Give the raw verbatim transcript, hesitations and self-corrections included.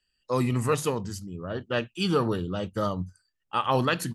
or Universal or Disney, right? Like either way, like um, I, I would like to